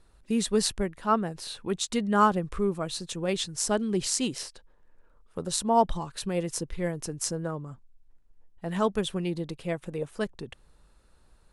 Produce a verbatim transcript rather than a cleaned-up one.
These whispered comments, which did not improve our situation, suddenly ceased, for the smallpox made its appearance in Sonoma, and helpers were needed to care for the afflicted.